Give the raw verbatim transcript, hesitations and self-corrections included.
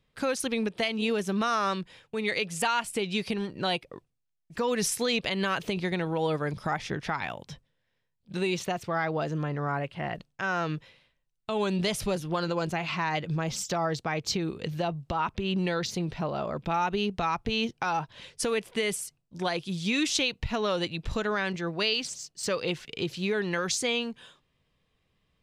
co-sleeping, but then you as a mom, when you're exhausted, you can like go to sleep and not think you're going to roll over and crush your child. At least that's where I was in my neurotic head. Um, oh, and this was one of the ones I had my stars by too. The Boppy nursing pillow, or Bobby, Boppy. Uh, so it's this like U-shaped pillow that you put around your waist. So if, if you're nursing